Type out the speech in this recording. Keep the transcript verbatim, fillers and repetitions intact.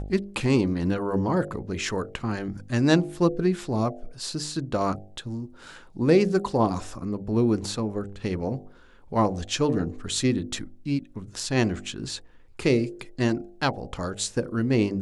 It came in a remarkably short time, and then Flippity-Flop assisted Dot to lay the cloth on the blue and silver table, while the children proceeded to eat of the sandwiches, cake, and apple tarts that remained